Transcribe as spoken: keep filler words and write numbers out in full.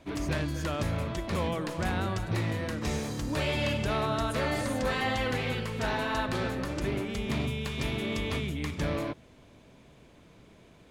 The sense of decor around here. We're not a swearing family.